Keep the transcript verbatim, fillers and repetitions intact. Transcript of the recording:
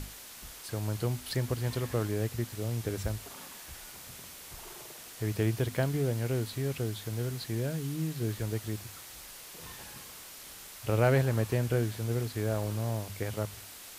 Se aumenta un cien por ciento la probabilidad de crítico. Interesante. Evitar intercambio, daño reducido, reducción de velocidad y reducción de crítico. Rara vez le meten reducción de velocidad a uno que es rápido.